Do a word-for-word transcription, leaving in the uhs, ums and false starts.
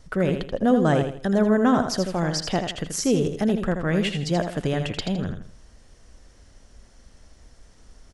Great, but no light, and there were not, so far as Ketch could see, any preparations yet for the entertainment.